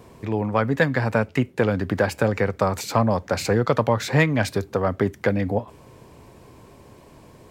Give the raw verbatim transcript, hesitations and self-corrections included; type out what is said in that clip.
vai mitenköhän tämä tittelöinti pitäisi tällä kertaa sanoa tässä? Joka tapauksessa hengästyttävän pitkä niin kuin